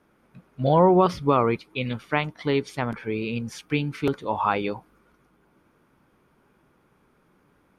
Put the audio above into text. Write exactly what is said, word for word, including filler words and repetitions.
Moore was buried in Ferncliff Cemetery in Springfield, Ohio.